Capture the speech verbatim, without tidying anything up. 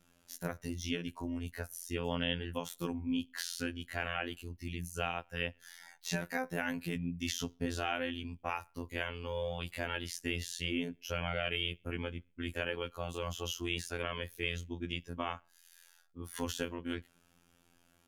strategia di comunicazione, nel vostro mix di canali che utilizzate. Cercate anche di soppesare l'impatto che hanno i canali stessi, cioè magari prima di pubblicare qualcosa, non so, su Instagram e Facebook dite ma forse è proprio il